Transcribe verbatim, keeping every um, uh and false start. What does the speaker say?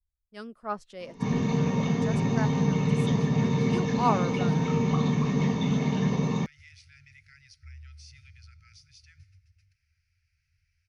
Young Crossjay attained just crafting a decision. You are a runner. Если американец пройдет силы безопасности,